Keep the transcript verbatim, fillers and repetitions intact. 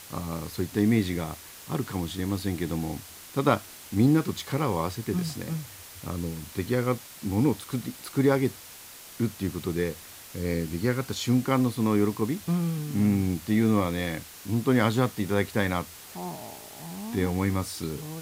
あそういったイメージがあるかもしれませんけども、ただみんなと力を合わせてですね、うんうん、あの出来上がるものを作り、作り上げるっていうことで、えー、出来上がった瞬間のその喜び、うんうん、っていうのはね本当に味わっていただきたいなって思います。